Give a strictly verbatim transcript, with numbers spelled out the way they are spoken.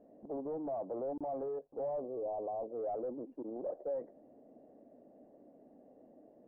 ဘုံတို့မှာဘလုံးမလေးသွားစရာလားစရာလည်းမရှိဘူးအထက်